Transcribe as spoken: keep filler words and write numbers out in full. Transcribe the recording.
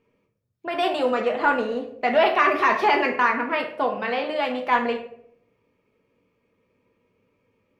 ไม่ได้ดิวมาเยอะเท่านี้แต่ด้วยการขาดแคลนต่างๆทำให้ส่งมาเรื่อยๆมีการบริ